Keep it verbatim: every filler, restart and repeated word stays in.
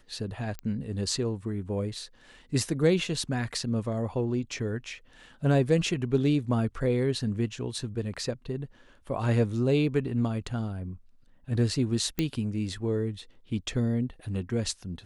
said Hatton in a silvery voice, is the gracious maxim of our holy church, and I venture to believe my prayers and vigils have been accepted, for I have laboured in my time. And as he was speaking these words, he turned and addressed them to